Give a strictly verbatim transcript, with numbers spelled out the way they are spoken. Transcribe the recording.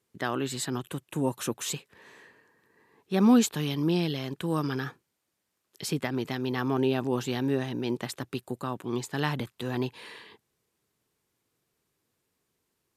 mitä olisi sanottu tuoksuksi. Ja muistojen mieleen tuomana, sitä mitä minä monia vuosia myöhemmin tästä pikkukaupungista lähdettyäni